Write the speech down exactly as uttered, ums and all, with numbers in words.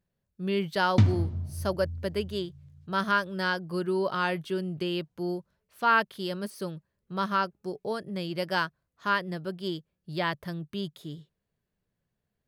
ꯃꯤꯔꯖꯥꯎꯕꯨ ꯁꯧꯒꯠꯄꯗꯒꯤ ꯃꯍꯥꯛꯅ ꯒꯨꯔꯨ ꯑꯔꯖꯨꯟ ꯗꯦꯕꯕꯨ ꯐꯥꯈꯤ ꯑꯃꯁꯨꯡ ꯃꯍꯥꯛꯄꯨ ꯑꯣꯠ ꯅꯩꯔꯒ ꯍꯥꯠꯅꯕꯒꯤ ꯌꯥꯊꯪ ꯄꯤꯈꯤ꯫